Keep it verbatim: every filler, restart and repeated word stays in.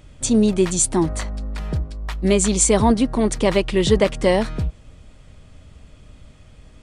timide et distante. Mais il s'est rendu compte qu'avec le jeu d'acteur,